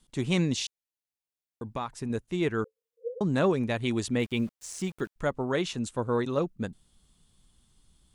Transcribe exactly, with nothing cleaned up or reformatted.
To him, the box in the theater, knowing that he was making secret preparations for her elopement.